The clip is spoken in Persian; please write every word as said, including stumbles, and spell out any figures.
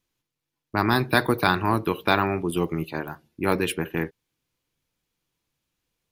و من تک و تنها دخترمو بزرگ می کردم. یادش بخیر.